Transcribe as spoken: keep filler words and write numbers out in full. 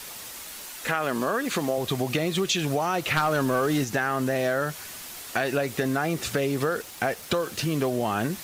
Kyler Murray for multiple games, which is why Kyler Murray is down there at like the ninth favorite at thirteen to one.